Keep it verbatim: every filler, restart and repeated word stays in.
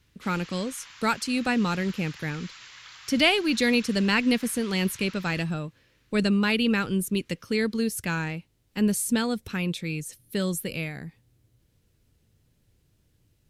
Chronicles, brought to you by Modern Campground. Today we journey to the magnificent landscape of Idaho, where the mighty mountains meet the clear blue sky and the smell of pine trees fills the air.